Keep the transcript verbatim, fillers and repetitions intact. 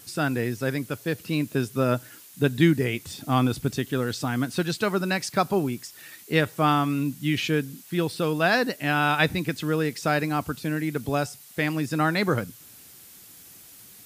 Sundays. I think the fifteenth is the the due date on this particular assignment. So just over the next couple weeks, if um, you should feel so led, uh, I think it's a really exciting opportunity to bless families in our neighborhood.